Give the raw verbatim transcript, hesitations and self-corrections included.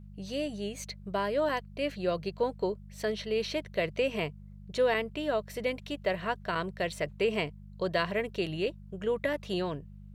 ये yeast bioactive यौगिकों को संश्लेषित करते हैं, जो एंटीऑक्सीडेंट की तरह काम कर सकते हैं, उदाहरण के लिए ग्लूटाथिओन।